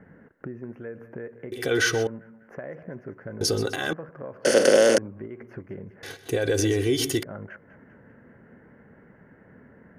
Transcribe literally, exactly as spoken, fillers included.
bis ins letzte Eckel schon zeichnen zu können, sondern einfach darauf den Weg zu gehen, der, der sich richtig anschaut.